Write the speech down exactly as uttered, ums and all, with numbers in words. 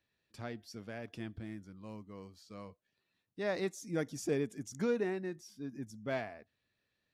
types of ad campaigns and logos. So yeah, it's like you said, it's it's good and it's it's bad.